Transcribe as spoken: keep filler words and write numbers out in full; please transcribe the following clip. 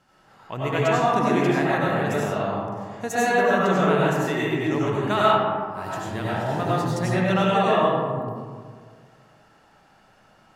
언니가 처음부터 되게 잘하는 애였어. 회사에 들어간 점을 했을 때 얘기 들어보니까 아주 그냥 엉망진창이었더라고요.